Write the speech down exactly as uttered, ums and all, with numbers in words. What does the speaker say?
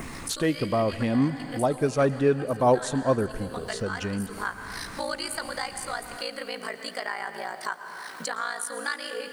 Mistake about him, like as I did about some other people, said Jane.